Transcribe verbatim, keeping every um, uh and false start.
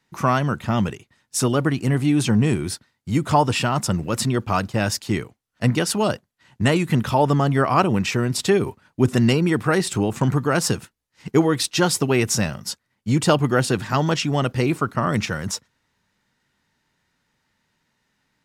Crime or comedy, celebrity interviews or news, you call the shots on what's in your podcast queue. And guess what? Now you can call them on your auto insurance too with the Name Your Price tool from Progressive. It works just the way it sounds. You tell Progressive how much you want to pay for car insurance.